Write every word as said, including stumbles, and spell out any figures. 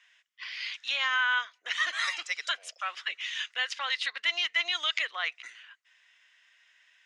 Yeah, And that can take a that's toll. probably that's probably true, but then you then you look at, like